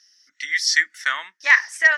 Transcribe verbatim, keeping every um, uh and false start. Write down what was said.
Do you soup film? Yeah, so